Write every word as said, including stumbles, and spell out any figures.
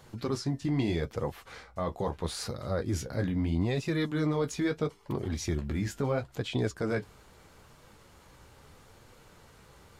полтора сантиметров. Корпус из алюминия серебряного цвета, ну или серебристого, точнее сказать.